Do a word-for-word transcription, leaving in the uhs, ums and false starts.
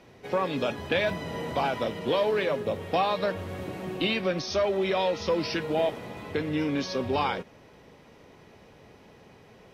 from the dead by the glory of the Father, even so we also should walk in newness of life.